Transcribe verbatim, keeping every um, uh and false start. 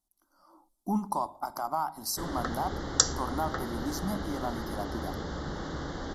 Un cop acabà el seu mandat tornà al periodisme i a la literatura.